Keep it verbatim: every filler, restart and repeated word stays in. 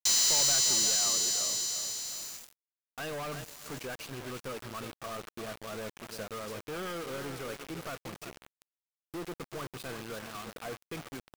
fall back to reality, though. I think a lot of projections, if you look at like Money Talk, The Athletic, et cetera, like their earnings are like eighty-five point two. You look at the point percentage right now, I think we've